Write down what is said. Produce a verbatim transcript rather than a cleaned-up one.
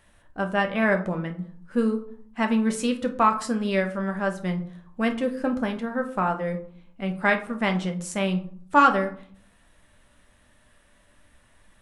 of that Arab woman, who, having received a box on the ear from her husband, went to complain to her father, and cried for vengeance, saying, "Father,